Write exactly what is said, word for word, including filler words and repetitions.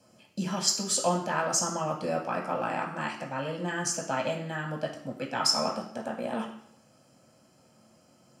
ihastus on täällä samalla työpaikalla ja mä ehkä välillä näen sitä tai en näe, mutta et mun pitää salata tätä vielä.